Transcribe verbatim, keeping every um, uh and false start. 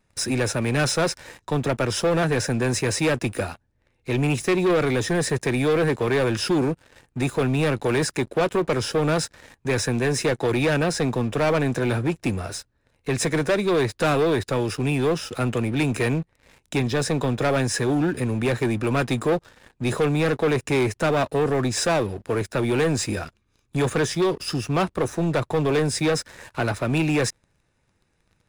y las amenazas contra personas de ascendencia asiática. El Ministerio de Relaciones Exteriores de Corea del Sur dijo el miércoles que cuatro personas de ascendencia coreana se encontraban entre las víctimas. El secretario de Estado de Estados Unidos, Antony Blinken, quien ya se encontraba en Seúl en un viaje diplomático, dijo el miércoles que estaba horrorizado por esta violencia y ofreció sus más profundas condolencias a las familias